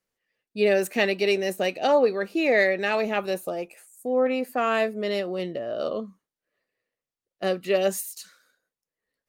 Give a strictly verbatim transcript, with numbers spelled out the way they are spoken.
you know, is kind of getting this like, oh, we were here. And now we have this like forty-five minute window of just